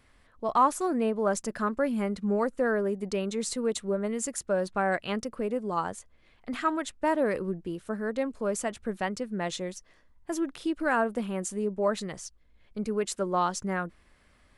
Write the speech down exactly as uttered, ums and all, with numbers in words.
will also enable us to comprehend more thoroughly the dangers to which women is exposed by our antiquated laws, and how much better it would be for her to employ such preventive measures as would keep her out of the hands of the abortionist, into which the laws now